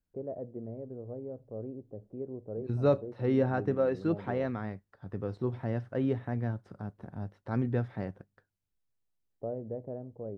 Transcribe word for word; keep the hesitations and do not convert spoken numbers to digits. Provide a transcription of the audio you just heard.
المشكلة قد ما هي بتغير طريقة تفكير وطريقة بالظبط، عقلية هي ال- هتبقى اسلوب حياة الموضوع. معاك، هتبقى اسلوب حياة في اي حاجة هت... هت... هتتعامل بيها في حياتك. طيب ده كلام كويس.